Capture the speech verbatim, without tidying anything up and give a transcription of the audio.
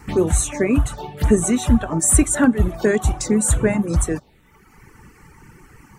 Quill Street, positioned on six hundred thirty-two square metres.